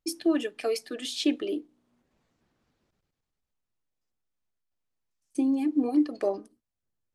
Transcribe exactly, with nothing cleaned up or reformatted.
estúdio, que é o Estúdio Ghibli. Sim, é muito bom.